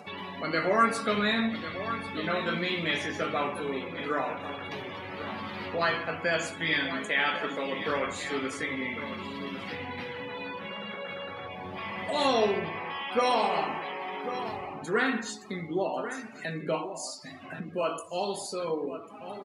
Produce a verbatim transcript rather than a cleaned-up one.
When the horns come in, you know the meanness is about to drop. Quite a thespian, theatrical approach to the singing. Oh God! Drenched in blood and guts, but also